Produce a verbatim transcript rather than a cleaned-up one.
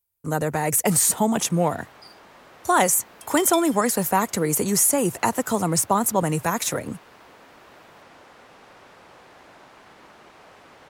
leather bags, and so much more. Plus, Quince only works with factories that use safe, ethical, and responsible manufacturing.